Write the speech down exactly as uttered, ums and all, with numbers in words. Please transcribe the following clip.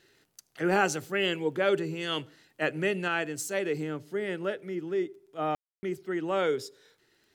who has a friend will go to him at midnight and say to him, friend, let me, leave, uh, me three loaves.